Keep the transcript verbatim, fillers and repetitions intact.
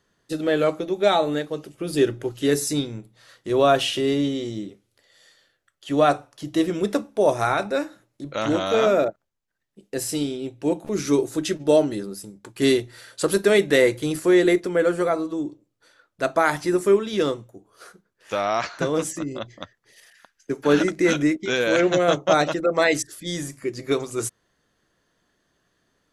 sido melhor que o do Galo, né, contra o Cruzeiro, porque assim, eu achei que o a- que teve muita porrada e Aham. pouca, assim, e pouco jogo, futebol mesmo, assim, porque só pra você ter uma ideia, quem foi eleito o melhor jogador do, da partida foi o Lianco. Tá. Então, assim, você pode entender que É. foi uma partida mais física, digamos assim.